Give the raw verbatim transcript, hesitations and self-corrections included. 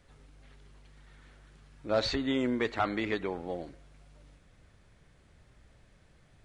رسیدیم به تنبیه دوم.